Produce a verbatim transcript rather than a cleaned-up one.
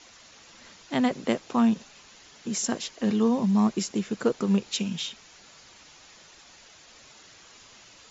And at that point, with such a low amount, it's difficult to make change.